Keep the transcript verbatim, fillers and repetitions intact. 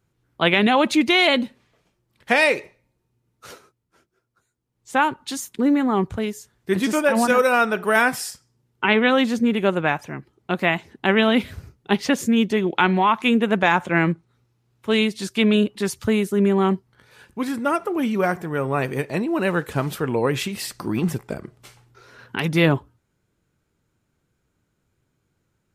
Like, I know what you did. Hey! Stop. Just leave me alone, please. Did I you just, throw that wanna, soda on the grass? I really just need to go to the bathroom. Okay. I really, I just need to, I'm walking to the bathroom. Please, just give me, just please leave me alone. Which is not the way you act in real life. If anyone ever comes for Lori, she screams at them. I do.